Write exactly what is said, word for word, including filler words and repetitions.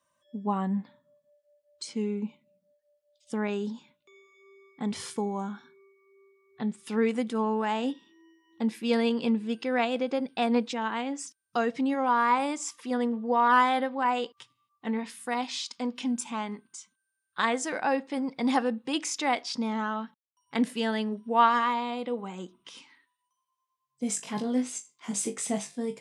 One, two, three, and four, and through the doorway, and feeling invigorated and energized, open your eyes, feeling wide awake and refreshed and content. Eyes are open and have a big stretch now, and feeling wide awake. This catalyst has successfully